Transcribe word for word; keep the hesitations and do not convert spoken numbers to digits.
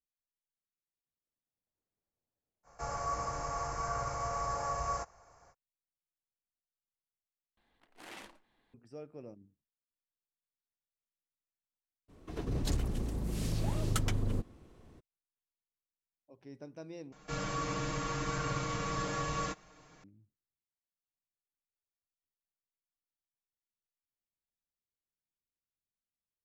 Cristóbal Colón. Ok, están también.